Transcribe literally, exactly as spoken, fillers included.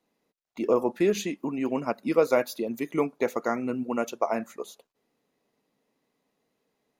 Die Europäische Union hat ihrerseits die Entwicklung der vergangenen Monate beeinflusst.